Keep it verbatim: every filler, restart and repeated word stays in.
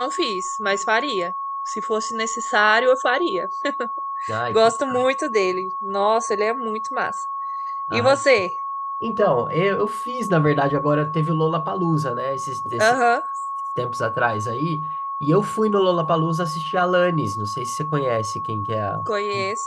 não fiz, mas faria. Se fosse necessário, eu faria. Ai, que Gosto massa. muito dele. Nossa, ele é muito massa. E Ai. você? Então, eu, eu fiz, na verdade, agora teve o Lollapalooza, né? Esses, esses Aham. tempos atrás aí. E eu fui no Lollapalooza assistir a Alanis. Não sei se você conhece quem que é a. Conheço.